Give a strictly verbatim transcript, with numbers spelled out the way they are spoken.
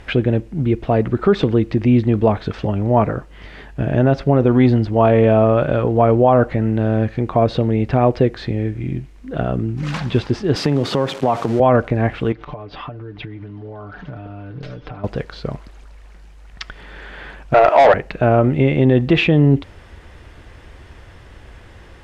actually going to be applied recursively to these new blocks of flowing water. Uh, and that's one of the reasons why uh, uh, why water can uh, can cause so many tile ticks. You know, you, um, just a, a single source block of water can actually cause hundreds or even more uh, uh, tile ticks. So, uh, all right. Um, in, in addition.